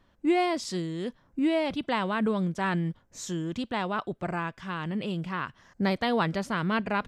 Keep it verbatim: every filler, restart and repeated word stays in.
เย่สือเย่ที่แปลว่าดวงจันทร์สือที่แปลว่าอุปราคานั่นเองค่ะในไต้หวันจะสามารถรับ